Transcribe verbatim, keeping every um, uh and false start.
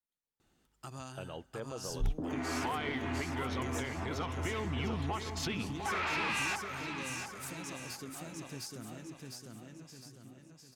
En el tema de les Five Fingers of Death is a film you must see. Verse aus dem Alten Testament.